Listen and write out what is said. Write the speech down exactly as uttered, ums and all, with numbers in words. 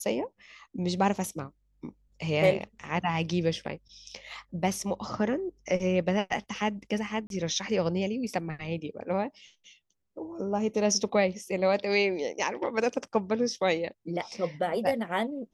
شخصية مش بعرف أسمعه. حلو. هي عادة عجيبة شوية. بس مؤخرا آه، بدأت حد كذا حد يرشح لي أغنية ليه ويسمعها لي بقى، اللي هو والله طلع صوته كويس، اللي هو تمام يعني، عارفة بدأت أتقبله شوية. لا طب ف... بعيدا عن